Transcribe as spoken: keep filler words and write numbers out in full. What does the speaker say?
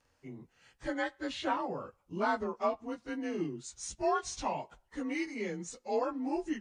Connect the shower, lather up with the news, sports talk, comedians, or movie